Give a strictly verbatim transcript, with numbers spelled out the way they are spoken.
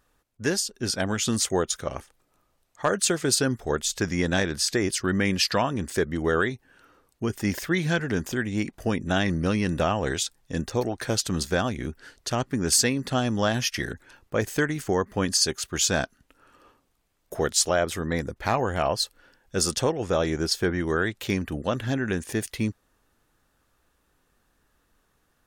This is Emerson Schwarzkopf. Hard surface imports to the United States remained strong in February, with the three hundred thirty-eight point nine million dollars in total customs value topping the same time last year by thirty-four point six percent. Quartz slabs remain the powerhouse, as the total value this February came to one hundred fifteen